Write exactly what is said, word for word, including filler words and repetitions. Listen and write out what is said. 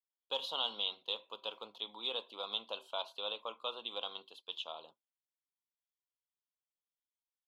Personalmente, poter contribuire attivamente al festival è qualcosa di veramente speciale.